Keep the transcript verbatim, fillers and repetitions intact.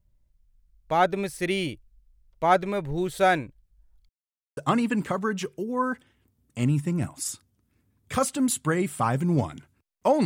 Padma Shri, Padma Bhushan, uneven coverage, or anything else. Custom Spray five in one.